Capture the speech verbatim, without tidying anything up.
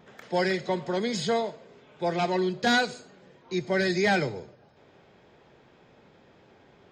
por el compromiso, por la voluntad y por el diálogo.